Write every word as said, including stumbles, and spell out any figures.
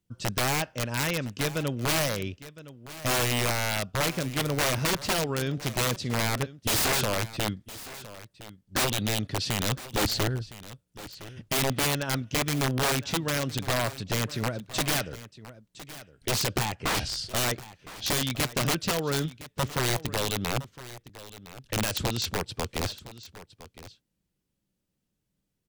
to that, and I am giving away a uh, Blake. I'm giving away a hotel room to Dancing Rabbit. Sorry, to Golden Moon Casino. Yes, sir. Yes, sir. And then I'm giving away two rounds of golf to Dancing Rabbit together. Together. It's a package. Yes. All right. So you get the hotel room for free at the Golden Moon, and that's where the sports book is. That's where the sports book is.